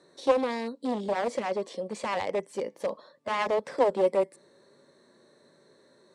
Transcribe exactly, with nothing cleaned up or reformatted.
天呢，一聊起来就停不下来的节奏，大家都特别的